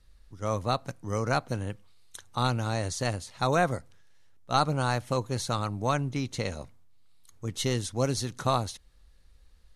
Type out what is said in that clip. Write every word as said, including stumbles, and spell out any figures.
drove up, rode up in it on I S S. However, Bob and I focus on one detail, which is what does it cost?